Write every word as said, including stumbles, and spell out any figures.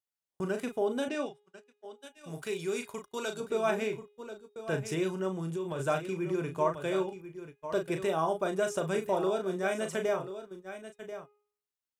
हुनखे फ़ोन न ॾियो, मूंखे इहो ई खुटिको लॻो पियो आहे त जे हुन मुंहिंजो मज़ाक़ी वीडियो रिकॉर्ड कयो त किथे आउं पंहिंजा सभई फॉलोअर विञाए न छॾियां।